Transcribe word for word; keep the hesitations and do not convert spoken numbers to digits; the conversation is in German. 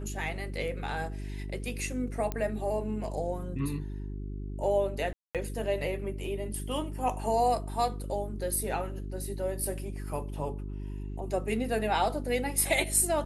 anscheinend eben ein Addiction-Problem haben und, mhm. und er öfteren eben mit ihnen zu tun ha hat und dass ich, auch, dass ich da jetzt ein Klick gehabt habe. Und da bin ich dann im Auto drinnen gesessen und